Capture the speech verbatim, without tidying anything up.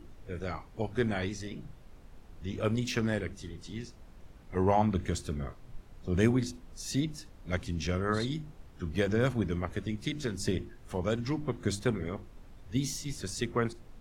that are organizing the omnichannel activities around the customer. So they will sit, like in January, together with the marketing teams and say, for that group of customers, this is a sequence